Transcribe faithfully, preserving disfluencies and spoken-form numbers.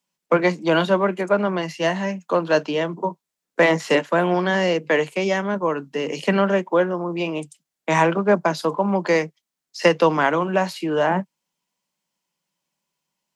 Porque yo no sé por qué cuando me decías el contratiempo, pensé fue en una de, pero es que ya me acordé, es que no recuerdo muy bien, es, es algo que pasó como que se tomaron la ciudad